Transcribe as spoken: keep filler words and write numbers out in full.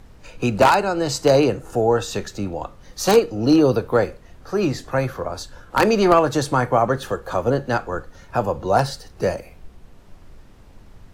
He died on this day in four sixty-one. Saint Leo the Great, please pray for us. I'm meteorologist Mike Roberts for Covenant Network. Have a blessed day.